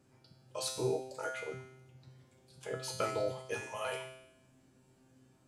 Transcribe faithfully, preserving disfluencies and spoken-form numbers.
a spool, actually. I think I have a spindle in my